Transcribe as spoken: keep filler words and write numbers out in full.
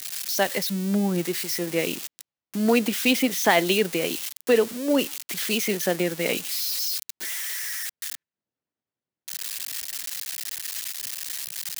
O sea, es muy difícil de ahí. Muy difícil salir de ahí. Pero muy difícil salir de ahí.